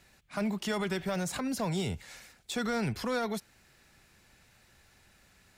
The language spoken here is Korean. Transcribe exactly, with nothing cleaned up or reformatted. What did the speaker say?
한국 기업을 대표하는 삼성이 최근 프로야구